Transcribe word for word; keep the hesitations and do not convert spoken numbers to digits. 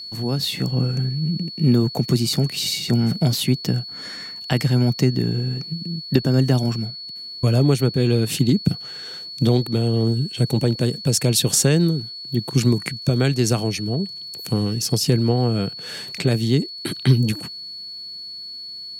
voix sur euh, nos compositions qui sont ensuite euh, agrémentées de, de pas mal d'arrangements. Voilà, moi je m'appelle Philippe, donc ben, j'accompagne Pascal sur scène, du coup je m'occupe pas mal des arrangements, enfin essentiellement euh, clavier, du coup.